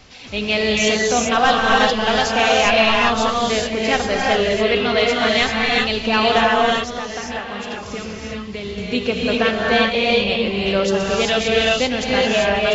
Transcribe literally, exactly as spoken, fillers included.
En el sector naval, con las palabras que acabamos de escuchar desde el Gobierno de España, en el que ahora descartan la construcción del dique flotante en los astilleros de nuestra tierra.